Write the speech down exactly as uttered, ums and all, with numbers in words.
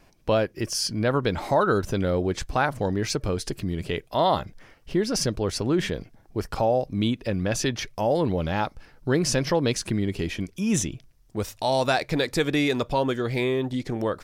but it's never been harder to know which platform you're supposed to communicate on. Here's a simpler solution. With Call, Meet, and Message all in one app, RingCentral makes communication easy. With all that connectivity in the palm of your hand, you can work